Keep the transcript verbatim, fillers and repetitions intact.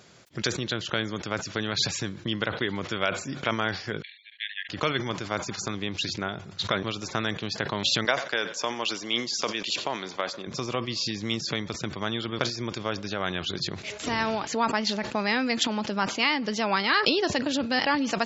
Uczestniczę w szkoleniu z motywacji, ponieważ czasem mi brakuje motywacji. W ramach jakiejkolwiek motywacji postanowiłem przyjść na szkolenie. Może dostanę jakąś taką ściągawkę, co może zmienić w sobie, jakiś pomysł właśnie. Co zrobić i zmienić w swoim postępowaniu, żeby bardziej zmotywować do działania w życiu. Chcę złapać, że tak powiem, większą motywację do działania i do tego, żeby realizować